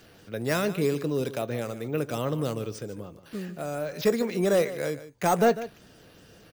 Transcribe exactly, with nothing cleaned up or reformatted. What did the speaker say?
ഞാൻ കേൾക്കുന്നത് ഒരു കഥയാണ്, നിങ്ങൾ കാണുന്നതാണ് ഒരു സിനിമ. ശരിക്കും ഇങ്ങനെ കഥ